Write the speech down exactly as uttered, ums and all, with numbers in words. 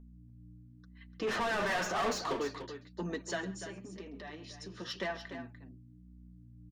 Die Feuerwehr ist ausgerückt, um mit Sandsäcken den Deich zu verstärken.